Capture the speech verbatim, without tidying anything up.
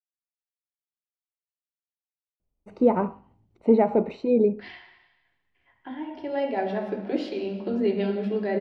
Esquiar. Você já foi pro Chile? Ai, que legal, já fui pro Chile, inclusive, é um dos lugares